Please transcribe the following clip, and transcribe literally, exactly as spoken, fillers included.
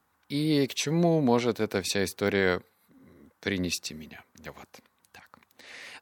И к чему может эта вся история принести меня? Вот так.